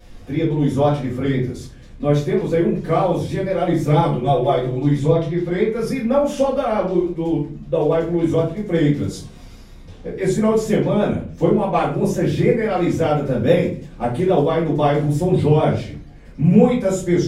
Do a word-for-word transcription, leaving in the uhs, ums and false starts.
Tríade Luizotti de Freitas. Nós temos aí um caos generalizado na U A I do Luizotti de Freitas e não só da, do, da U A I do Luizotti de Freitas. Esse final de semana foi uma bagunça generalizada também aqui na U A I do bairro São Jorge. Muitas pessoas